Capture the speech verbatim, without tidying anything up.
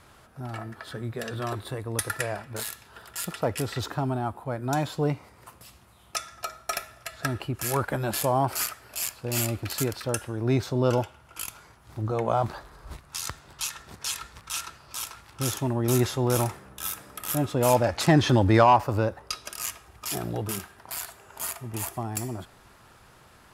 Um, so you guys want to take a look at that. But looks like this is coming out quite nicely. Just going to keep working this off. So you know, you can see it start to release a little. We'll go up. This one will release a little. Eventually all that tension will be off of it, and we'll be, we'll be fine. I'm going to